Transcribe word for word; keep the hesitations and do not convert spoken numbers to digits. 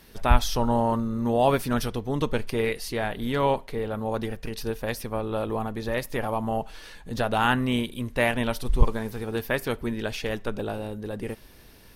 In realtà sono nuove fino a un certo punto, perché sia io che la nuova direttrice del festival, Luana Bisesti, eravamo già da anni interni alla struttura organizzativa del festival, quindi la scelta della, della direttrice